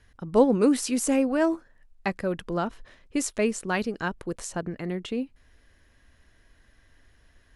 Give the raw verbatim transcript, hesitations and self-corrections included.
A bull moose, you say, Will? Echoed Bluff, his face lighting up with sudden energy.